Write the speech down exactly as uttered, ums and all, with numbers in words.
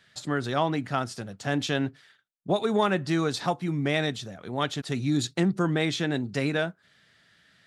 customers. They all need constant attention. What we want to do is help you manage that. We want you to use information and data